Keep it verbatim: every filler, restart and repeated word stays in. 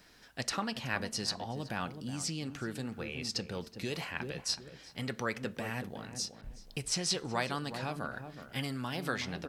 Atomic Habits is all about easy and proven ways to build good habits and to break the bad ones. It says it right on the cover, and in my version of the